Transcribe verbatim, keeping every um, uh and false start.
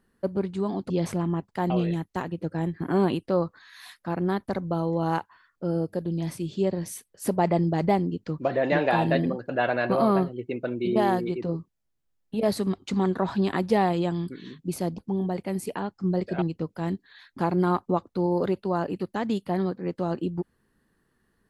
berjuang untuk dia selamatkan, dia Oh ya. nyata gitu kan. Heeh, itu karena terbawa eh, ke dunia sihir s- sebadan-badan gitu. Badannya nggak Bukan ada, cuma kesadarannya doang heeh, kan yang disimpan di iya gitu. itu. Iya, cuma cuman rohnya aja yang Mm-mm. bisa di- mengembalikan si Al kembali ke Ya, dunia gitu kan. Karena waktu ritual itu tadi kan, waktu ritual ibu